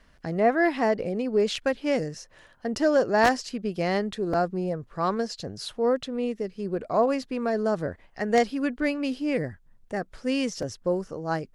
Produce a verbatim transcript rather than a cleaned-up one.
I never had any wish but his, until at last he began to love me and promised and swore to me that he would always be my lover and that he would bring me here. That pleased us both alike.